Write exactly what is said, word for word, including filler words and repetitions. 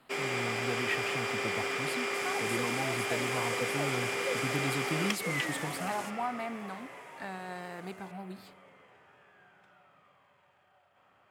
Heu, vous avez cherché un petit peu partout aussi? Il y a des moments où vous êtes allés voir un petit peu, heu, du côté de l'ésotérisme, des choses comme ça? Alors moi-même non, heu, mes parents oui.